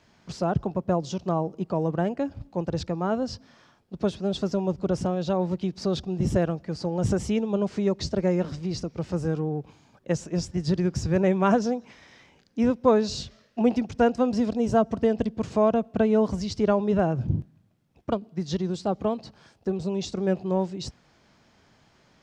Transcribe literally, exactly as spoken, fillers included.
reforçar com papel de jornal e cola branca, com três camadas. Depois podemos fazer uma decoração. Eu já houve aqui pessoas que me disseram que eu sou um assassino, mas não fui eu que estraguei a revista para fazer o, esse, esse digerido que se vê na imagem. E depois, muito importante, vamos envernizar por dentro e por fora para ele resistir à umidade. Pronto, o digerido está pronto. Temos um instrumento novo. Isto